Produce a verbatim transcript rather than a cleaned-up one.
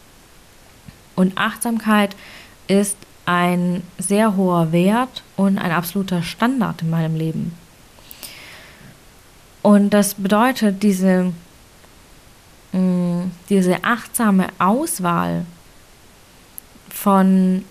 Und Achtsamkeit ist ein sehr hoher Wert und ein absoluter Standard in meinem Leben. Und das bedeutet, diese, mh, diese achtsame Auswahl von